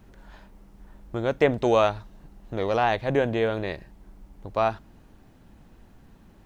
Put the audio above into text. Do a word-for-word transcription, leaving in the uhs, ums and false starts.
มึงก็เตรียมตัวเหลือเวลาแค่เดือนเดียวเองเนี่ยถูกปะ